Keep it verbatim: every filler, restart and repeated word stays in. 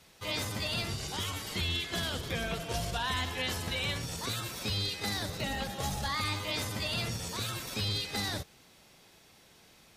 Dressed in, I see the girls walk by dressed in. I see the girls walk by dressed in. I see the